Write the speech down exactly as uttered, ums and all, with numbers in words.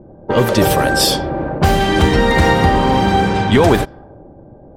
of difference. You're with